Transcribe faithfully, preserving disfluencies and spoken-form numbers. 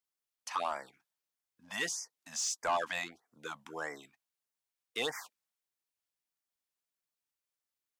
time. This is starving the brain. If